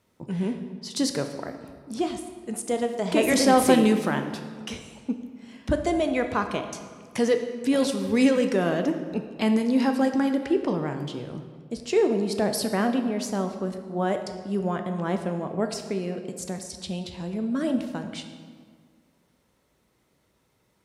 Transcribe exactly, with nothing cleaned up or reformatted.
Mm-hmm. So just go for it. Yes. Instead of the hesitancy. Get yourself a new friend. Put them in your pocket. Because it feels really good. And then you have like-minded people around you. It's true. When you start surrounding yourself with what you want in life and what works for you, it starts to change how your mind functions.